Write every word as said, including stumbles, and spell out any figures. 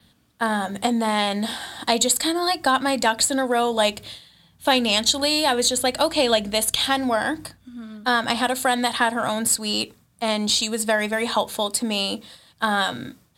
Um, and then I just kind of like got my ducks in a row, like financially. I was just like, okay, like this can work. Mm-hmm. Um, I had a friend that had her own suite, and she was very, very helpful to me. Um,